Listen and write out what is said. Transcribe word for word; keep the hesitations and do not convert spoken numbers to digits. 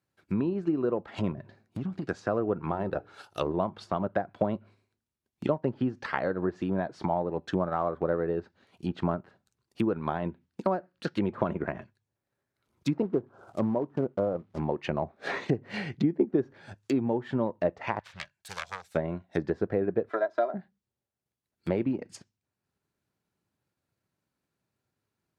Measly little payment. You don't think the seller wouldn't mind a, a lump sum at that point? You don't think he's tired of receiving that small little two hundred dollars, whatever it is, each month? He wouldn't mind. You know what? Just give me twenty grand. Do you think this emotion, uh, emotional, do you think this emotional attachment to the whole thing has dissipated a bit for that seller? Maybe it's